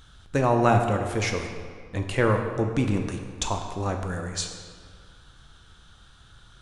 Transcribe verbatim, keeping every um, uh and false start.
They all laughed artificially, and Carol obediently talked libraries.